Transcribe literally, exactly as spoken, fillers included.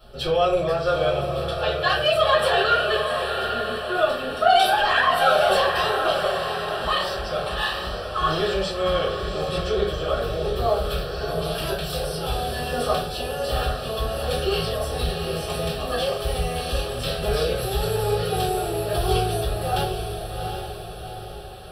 좋아하는 거 하자면. 아니 딴 이거만 잘 그러는데. 진짜 무게 중심을 뒤쪽에 두지 말고.